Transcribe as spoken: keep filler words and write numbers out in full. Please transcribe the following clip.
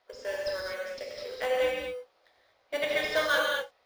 Since we're going to stick to editing. And if you're still not